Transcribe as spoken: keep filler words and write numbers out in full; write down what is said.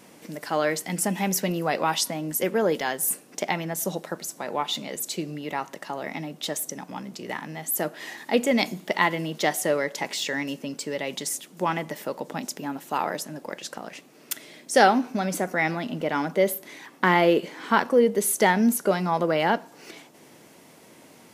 from the colors. And sometimes when you whitewash things, it really does. To, I mean, that's the whole purpose of whitewashing it, is to mute out the color, and I just didn't want to do that in this. So I didn't add any gesso or texture or anything to it. I just wanted the focal point to be on the flowers and the gorgeous colors. So let me stop rambling and get on with this. I hot glued the stems going all the way up.